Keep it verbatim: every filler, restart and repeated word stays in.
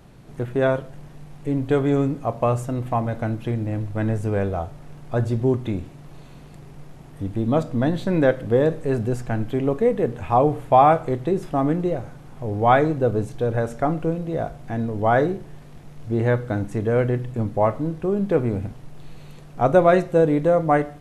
If we are interviewing a person from a country named Venezuela or Djibouti, we must mention that where is this country located, how far it is from India, why the visitor has come to India, and why we have considered it important to interview him. Otherwise, the reader might